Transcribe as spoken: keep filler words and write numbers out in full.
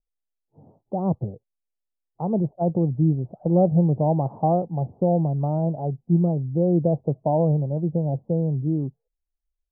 Stop it. I'm a disciple of Jesus. I love him with all my heart, my soul, my mind. I do my very best to follow him in everything I say and do.